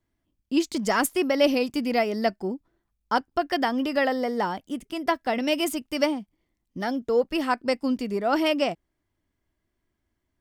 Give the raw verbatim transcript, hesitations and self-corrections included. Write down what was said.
ಇಷ್ಟ್ ಜಾಸ್ತಿ ಬೆಲೆ ಹೇಳ್ತಿದೀರ ಎಲ್ಲಕ್ಕೂ! ಅಕ್ಪಕ್ಕದ್ ಅಂಗ್ಡಿಗಳಲ್ಲೆಲ್ಲ ಇದ್ಕಿಂತ ಕಡ್ಮೆಗೇ ಸಿಗ್ತಿವೆ. ನಂಗ್ ಟೋಪಿ ಹಾಕ್ಬೇಕೂಂತಿದೀರೋ ಹೇಗೆ?!